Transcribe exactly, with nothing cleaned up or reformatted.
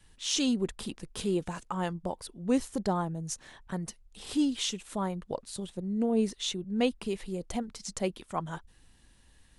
She would keep the key of that iron box with the diamonds, and he should find what sort of a noise she would make if he attempted to take it from her.